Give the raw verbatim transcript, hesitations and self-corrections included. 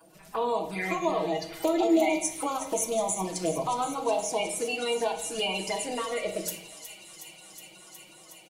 Oh, very good. thirty okay. minutes flat this meal's on the table. On the website, cityline dot c a. Doesn't matter if it's